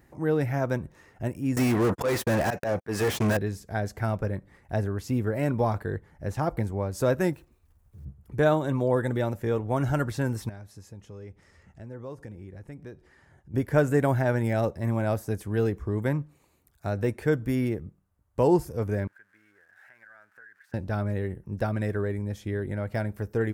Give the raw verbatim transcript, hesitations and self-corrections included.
really have an, an easy replacement at that position that is as competent as a receiver and blocker as Hopkins was. So I think Bell and Moore are going to be on the field one hundred percent of the snaps, essentially, and they're both going to eat. I think that because they don't have any el- anyone else that's really proven, uh, they could be, both of them could be hanging around thirty percent dominator, dominator rating this year, you know, accounting for thirty